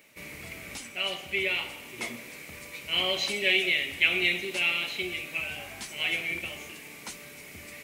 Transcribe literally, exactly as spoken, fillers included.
大家好，我是 B R。然后新的一年，羊年祝大家新年快乐，然后永远保持